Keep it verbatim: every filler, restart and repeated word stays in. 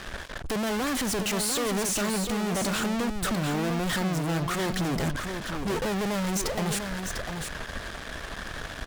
The Nawafis at your service, I have deemed that Hamid Tumu in the hands of our great leader, who organized and